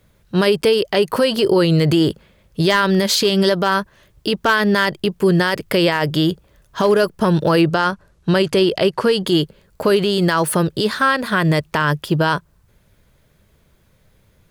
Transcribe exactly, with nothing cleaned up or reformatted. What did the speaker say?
ꯃꯩꯇꯩ ꯑꯩꯈꯣꯏꯒꯤ ꯑꯣꯏꯅꯗꯤ ꯌꯥꯝꯅ ꯁꯦꯡꯂꯕ ꯏꯄꯥꯅꯥꯠ ꯏꯄꯨꯅꯥꯠ ꯀꯌꯥꯒꯤ ꯍꯧꯔꯛꯐꯝ ꯑꯣꯏꯕ ꯃꯩꯇꯩ ꯑꯩꯈꯣꯏꯒꯤ ꯈꯣꯏꯔꯤ ꯅꯥꯎꯐꯝ ꯏꯍꯥꯟ ꯍꯥꯟꯅ ꯇꯥꯈꯤꯕ